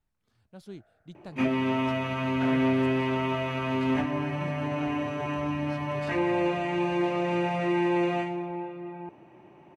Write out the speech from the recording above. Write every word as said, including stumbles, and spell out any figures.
那所以你等。